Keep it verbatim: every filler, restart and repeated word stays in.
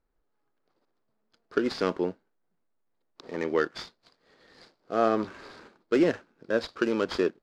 Pretty simple, and it works. Um, but yeah, that's pretty much it.